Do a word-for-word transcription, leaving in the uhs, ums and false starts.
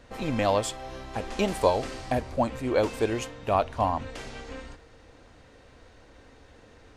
Email us at info at point view outfitters dot com.